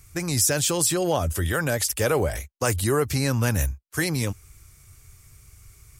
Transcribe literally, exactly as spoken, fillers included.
Essentials you'll want for your next getaway, like European linen, premium